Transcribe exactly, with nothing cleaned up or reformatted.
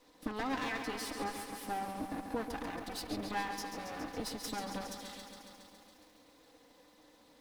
van lange aard is of van uh, korte aard. Dus inderdaad uh, is het zo dat